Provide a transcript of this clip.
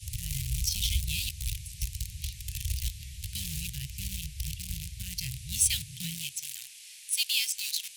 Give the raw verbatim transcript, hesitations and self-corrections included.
嗯，其实也有类似的优势，更容易把精力集中于发展一项专业技能。C B S Newsroom